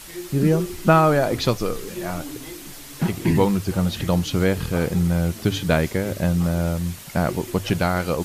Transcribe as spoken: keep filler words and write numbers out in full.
Julian? Nou ja, ik zat... Uh, ja, ik, ik woon natuurlijk aan de Schiedamse weg uh, in uh, Tussendijken. En uh, ja, wat je daar uh, ook